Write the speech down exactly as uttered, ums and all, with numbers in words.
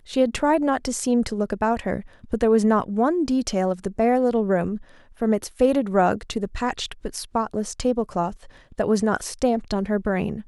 She had tried not to seem to look about her, but there was not one detail of the bare little room, from its faded rug to the patched but spotless tablecloth, that was not stamped on her brain.